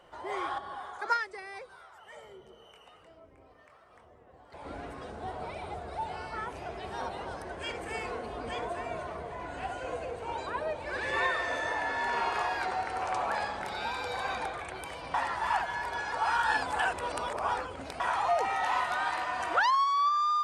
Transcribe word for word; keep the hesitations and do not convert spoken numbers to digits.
Come on, Jay.